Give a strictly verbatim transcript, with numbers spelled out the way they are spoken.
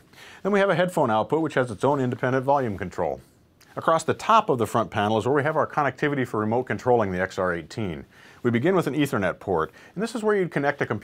Then we have a headphone output which has its own independent volume control. Across the top of the front panel is where we have our connectivity for remote controlling the X R eighteen. We begin with an Ethernet port, and this is where you'd connect a computer